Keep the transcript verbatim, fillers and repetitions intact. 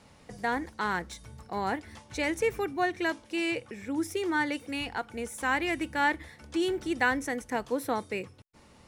मतदान आज। और चेल्सी फुटबॉल क्लब के रूसी मालिक ने अपने सारे अधिकार टीम की दान संस्था को सौंपे।